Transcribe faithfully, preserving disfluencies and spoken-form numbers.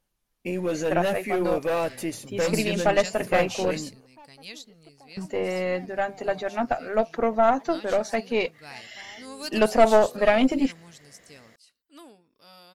He was a nephew of artist ti iscrivi in palestra che hai corsi durante la giornata. L'ho provato, però sai che lo trovo veramente difficile.